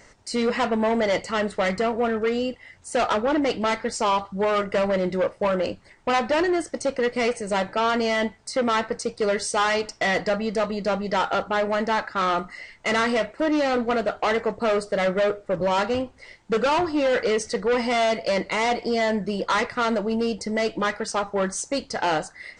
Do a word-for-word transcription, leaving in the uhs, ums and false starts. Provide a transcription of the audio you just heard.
to have a moment at times where I don't want to read, so I want to make Microsoft Word go in and do it for me. What I've done in this particular case is I've gone in to my particular site at w w w dot up by one dot com, and I have put in one of the article posts that I wrote for blogging. The goal here is to go ahead and add in the icon that we need to make Microsoft Word speak to us.